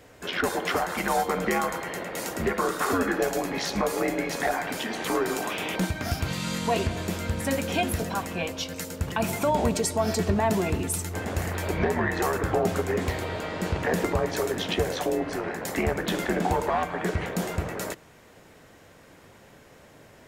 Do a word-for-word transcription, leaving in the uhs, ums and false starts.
Triple tracking all them down. Never occurred to them we'd be smuggling these packages through. Wait, so the kid's the package? I thought we just wanted the memories. The memories are the bulk of it. That device on his chest holds a damaged Infinicorp operative.